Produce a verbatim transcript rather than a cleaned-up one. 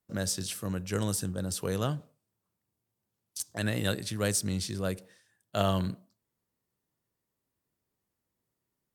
message from a journalist in Venezuela. And you know, she writes to me and she's like, um,